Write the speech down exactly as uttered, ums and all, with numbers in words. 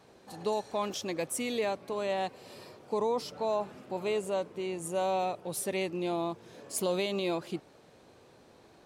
do končnega cilja, to je Koroško povezati z osrednjo Slovenijo.